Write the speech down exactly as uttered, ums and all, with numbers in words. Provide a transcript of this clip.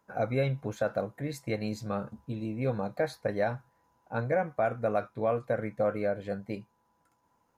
havia imposat el cristianisme i l'idioma castellà en gran part de l'actual territori argentí.